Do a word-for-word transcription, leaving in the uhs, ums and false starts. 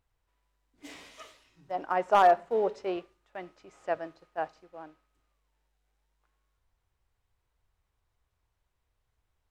Then Isaiah forty, twenty-seven to thirty-one.